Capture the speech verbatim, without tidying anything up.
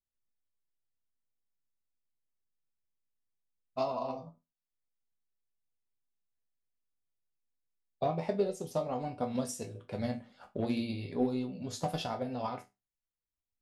اه اه اه بحب باسم سمرة عموما كممثل كمان و... ومصطفى شعبان لو عارف.